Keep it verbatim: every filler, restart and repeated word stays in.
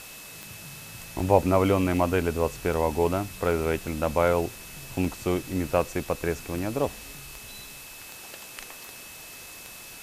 В обновленной модели две тысячи двадцать первого года производитель добавил функцию имитации потрескивания дров.